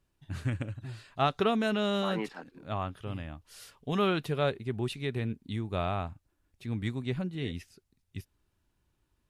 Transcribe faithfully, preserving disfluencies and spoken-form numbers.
아 그러면은 많이 다릅니다. 아 그러네요. 오늘 제가 이게 모시게 된 이유가 지금 미국에 현지에 있, 있